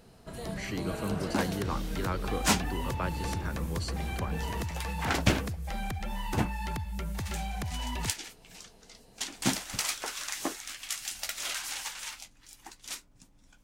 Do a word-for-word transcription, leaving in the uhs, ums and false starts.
是一个分布在伊朗、伊拉克、印度和巴基斯坦的穆斯林团体。